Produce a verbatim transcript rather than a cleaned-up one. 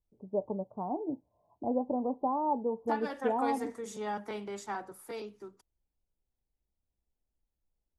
se quiser comer carne, mas é frango assado, frango Sabe outra coisa desfiado. que o Jean tem deixado feito?